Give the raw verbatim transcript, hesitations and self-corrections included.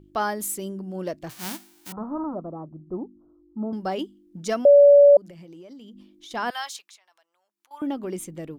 ಪಾಲ್ ಸಿಂಗ್ ಮೂಲತಃ ದೆಹಲಿಯವರಾಗಿದ್ದು, ಮುಂಬೈ, ಜಮ್ಮು ಮತ್ತು ದೆಹಲಿಯಲ್ಲಿ ಶಾಲಾ ಶಿಕ್ಷಣವನ್ನು ಪೂರ್ಣಗೊಳಿಸಿದರು.